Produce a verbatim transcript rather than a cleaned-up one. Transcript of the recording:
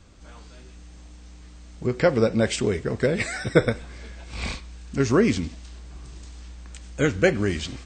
We'll cover that next week, okay? There's reason. There's big reason.